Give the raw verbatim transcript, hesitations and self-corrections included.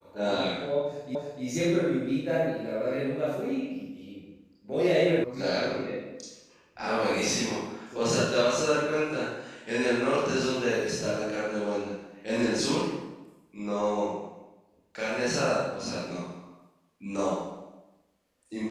Claro. Y y siempre me invitan, y la verdad que nunca fui, y y voy a ir Claro. próximamente, ¿eh? Ah, buenísimo. O sea, te vas a dar cuenta, en el norte es donde está la carne buena. En el sur, no. Carne asada, o sea, no. No.